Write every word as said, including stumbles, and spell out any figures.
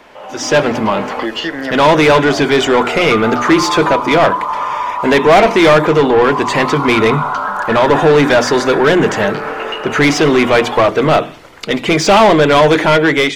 The seventh month. And all the elders of Israel came, and the priests took up the ark. And they brought up the ark of the Lord, the tent of meeting, and all the holy vessels that were in the tent. The priests and Levites brought them up. And King Solomon and all the congregation